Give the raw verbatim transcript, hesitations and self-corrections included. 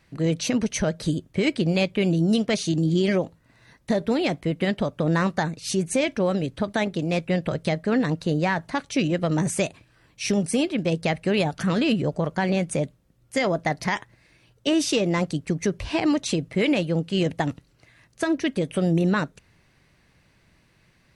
그 첨부 초기 벽이 내더니 닝바시 니롱 더동야 벽던 도도낭당 시제 조미 톱단기 내던 도캡교난 켄야 탁주 유바만세 슝진리 백캡교야 강리 요고 관련제 제와다타 에시에 난기 죽죽 폐무치 변의 용기 없당 정주대 좀 미망